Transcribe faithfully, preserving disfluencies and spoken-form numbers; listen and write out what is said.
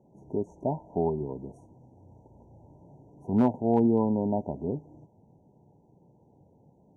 付けした法要です。その法要の中で、